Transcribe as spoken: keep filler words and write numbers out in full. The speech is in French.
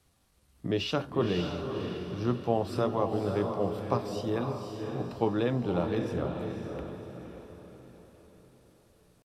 Mes chers collègues, je pense avoir une réponse partielle au problème de la réserve.